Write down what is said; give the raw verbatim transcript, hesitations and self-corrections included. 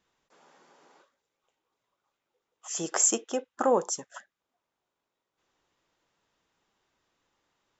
фиксики против